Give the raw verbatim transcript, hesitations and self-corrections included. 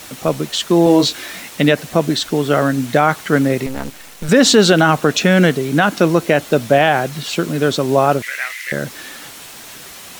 the public schools, and yet the public schools are indoctrinating them. This is an opportunity not to look at the bad. Certainly there's a lot of it out there.